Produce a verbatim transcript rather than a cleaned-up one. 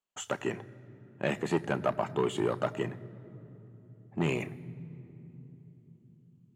jostakin. Ehkä sitten tapahtuisi jotakin. Niin.